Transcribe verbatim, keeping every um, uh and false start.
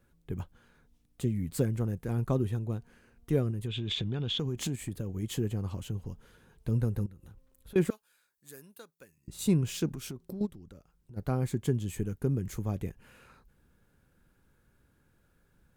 对吧？这与自然状态当然高度相关。第二个呢，就是什么样的社会秩序在维持着这样的好生活，等等等等的。所以说，人的本性是不是孤独的，那当然是政治学的根本出发点。